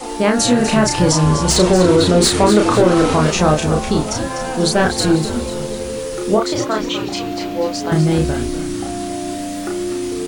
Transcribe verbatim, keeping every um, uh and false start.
The answer in the catechism Mister Horner was most fond of calling upon a child to repeat was that to "What is thy duty towards thy neighbour?"